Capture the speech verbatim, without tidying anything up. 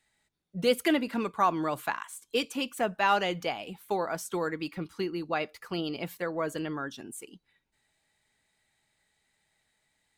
it's going to become a problem real fast. It takes about a day for a store to be completely wiped clean if there was an emergency.